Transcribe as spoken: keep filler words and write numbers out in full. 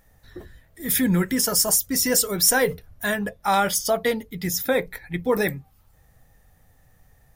If you notice a suspicious website and are certain it is fake, report them.